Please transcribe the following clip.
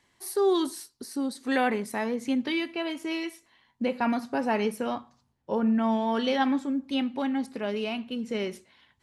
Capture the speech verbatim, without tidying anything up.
sus, sus flores, ¿sabes? Siento yo que a veces dejamos pasar eso o no le damos un tiempo en nuestro día en que dices,